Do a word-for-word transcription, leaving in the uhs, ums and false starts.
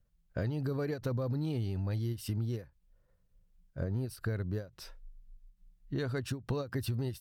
Они говорят обо мне и моей семье. Они скорбят. Я хочу плакать вместе